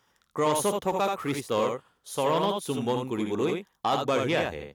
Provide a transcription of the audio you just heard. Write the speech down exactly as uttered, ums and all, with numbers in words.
ক্ৰছত থকা খ্ৰীষ্টৰ চৰণত চুম্বন কৰিবলৈ আগবাঢ়ি আহে।